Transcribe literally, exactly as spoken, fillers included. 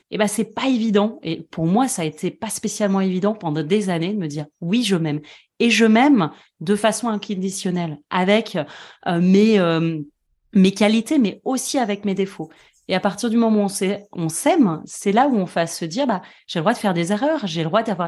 eh ben, c'est pas évident. Et pour moi, ça a été pas spécialement évident pendant des années de me dire oui, je m'aime. Et je m'aime de façon inconditionnelle avec euh, mes, euh, mes qualités, mais aussi avec mes défauts. Et à partir du moment où on, on s'aime, c'est là où on va se dire, bah, j'ai le droit de faire des erreurs, j'ai le droit d'avoir